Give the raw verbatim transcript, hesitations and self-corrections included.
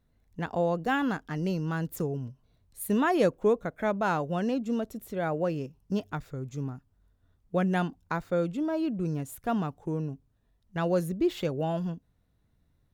na ɔwɔ Ghana anan mantaw mu. Sima yɛ kuro kakraba a wɔn adwuma titiri a wɔyɛ nye afaadwuma. Wɔnam afaadwuma yi do nya sika ma kuro no, na wɔdze bi hwɛ wɔn ho.